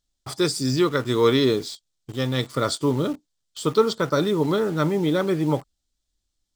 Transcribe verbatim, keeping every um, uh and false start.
αυτές τις δύο κατηγορίες για να εκφραστούμε, στο τέλος καταλήγουμε να μην μιλάμε δημοκρατία.